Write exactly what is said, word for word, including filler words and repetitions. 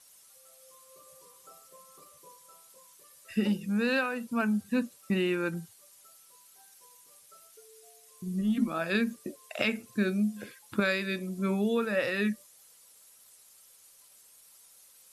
Ich will euch mal 'n Tipp geben. Niemals Ecken bei den Symbolen